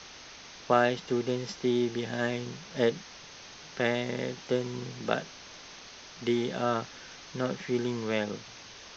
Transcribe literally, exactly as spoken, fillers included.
five students stay behind at Paddington but they are not feeling well